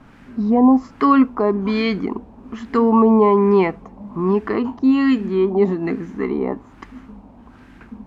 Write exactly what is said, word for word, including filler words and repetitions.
Я настолько беден, что у меня нет никаких денежных средств.